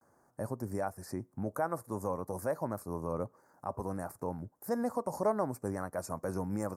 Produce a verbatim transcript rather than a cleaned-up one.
έχω τη διάθεση, μου κάνω αυτό το δώρο, το δέχομαι αυτό το δώρο από τον εαυτό μου. Δεν έχω το χρόνο όμως, παιδιά, να κάτσω να παίζω μία